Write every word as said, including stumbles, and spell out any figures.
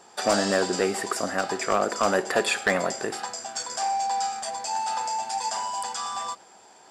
want to know the basics on how to draw it on a touch screen like this.